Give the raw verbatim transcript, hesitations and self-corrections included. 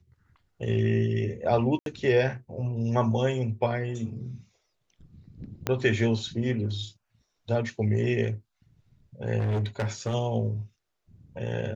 E a luta que é uma mãe, um pai proteger os filhos, dar de comer, é, educação, é,